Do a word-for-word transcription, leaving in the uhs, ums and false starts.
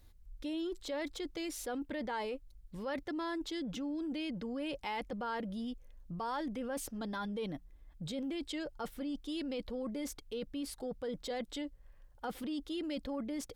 केईं चर्च ते संप्रदाय वर्तमान च जून दे दुए ऐतबार गी बाल दिवस मनांदे न, जिं'दे च अफ्रीकी मेथोडिस्ट एपिस्कोपल चर्च, अफ्रीकी मेथोडिस्ट